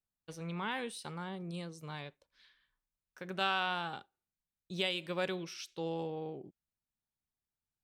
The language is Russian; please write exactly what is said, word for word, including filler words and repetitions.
занимаюсь, она не знает. Когда я ей говорю, что